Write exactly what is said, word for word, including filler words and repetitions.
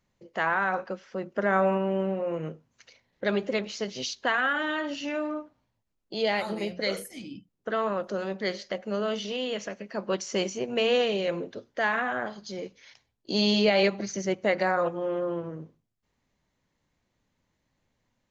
tal, que eu fui para um para uma entrevista de estágio e aí Ah, uma lembro empresa, sim. pronto, numa empresa de tecnologia, só que acabou de seis e meia, muito tarde. E aí eu precisei pegar um